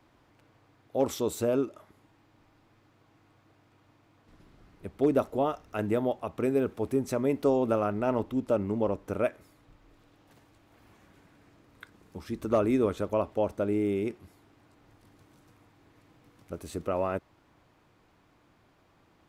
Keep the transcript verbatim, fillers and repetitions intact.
Orsocell, e poi da qua andiamo a prendere il potenziamento della nanotuta numero tre, uscito da lì dove c'è quella porta lì, andate sempre avanti.